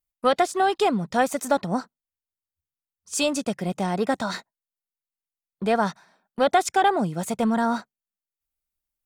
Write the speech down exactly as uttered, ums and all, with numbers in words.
私の意見も大切だと？信じてくれてありがとう。では、私からも言わせてもらおう。